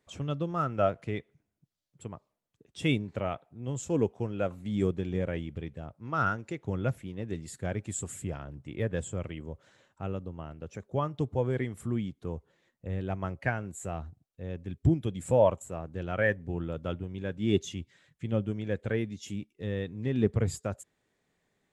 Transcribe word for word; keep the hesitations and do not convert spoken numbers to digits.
c'è una domanda che, insomma, c'entra non solo con l'avvio dell'era ibrida, ma anche con la fine degli scarichi soffianti. E adesso arrivo alla domanda, cioè quanto può aver influito eh, la mancanza eh, del punto di forza della Red Bull dal duemiladieci fino al duemilatredici eh, nelle prestazioni